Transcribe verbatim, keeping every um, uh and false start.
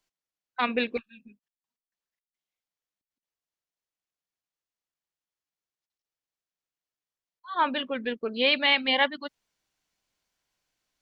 हाँ बिल्कुल बिल्कुल। हाँ बिल्कुल बिल्कुल, यही मैं मेरा भी कुछ।